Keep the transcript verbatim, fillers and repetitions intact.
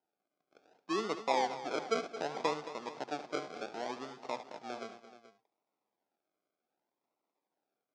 During the call, the essence functions from the couple spent in the rising cost of living.